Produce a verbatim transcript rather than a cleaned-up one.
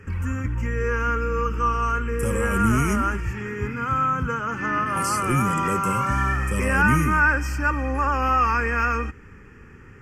ترانيم عصريا لدى ترانيم. يا ما شاء الله يا